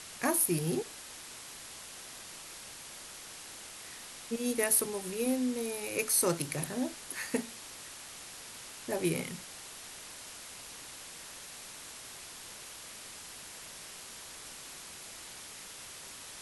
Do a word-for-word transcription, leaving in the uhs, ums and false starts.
Ah, sí. Mira, somos bien eh, exóticas, ¿ah? Está bien.